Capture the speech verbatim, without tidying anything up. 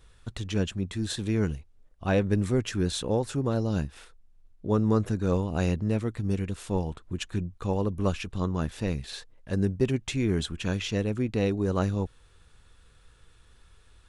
Not to judge me too severely. I have been virtuous all through my life. One month ago I had never committed a fault which could call a blush upon my face, and the bitter tears which I shed every day will, I hope,